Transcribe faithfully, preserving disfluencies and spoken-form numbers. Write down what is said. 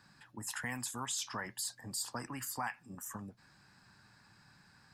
with transverse stripes and slightly flattened from the